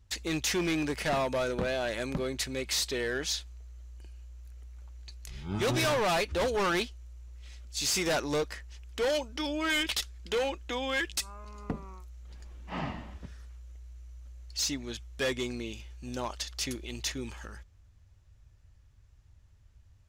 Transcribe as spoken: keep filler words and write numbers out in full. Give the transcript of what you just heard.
entombing the cow, by the way, I am going to make stairs. You'll be alright, don't worry. Did you see that look? Don't do it! Don't do it! She was begging me not to entomb her.